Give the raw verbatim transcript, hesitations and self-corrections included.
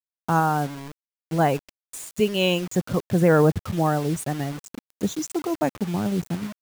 um, like singing to because co- they were with Kimora Lee Simmons. Does she still go by Kimora Lee Simmons?